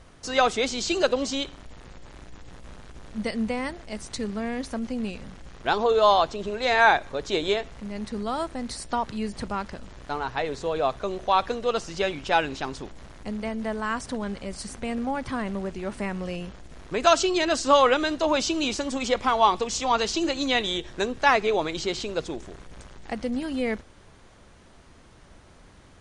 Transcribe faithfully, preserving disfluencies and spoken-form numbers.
是要学习新的东西。Then, then it's to learn something new. 然后要进行恋爱和戒烟。And then to love and to stop use tobacco. 当然还有说要更花更多的时间与家人相处。And then the last one is to spend more time with your family. 每到新年的时候，人们都会心里生出一些盼望，都希望在新的一年里能带给我们一些新的祝福。At the new year,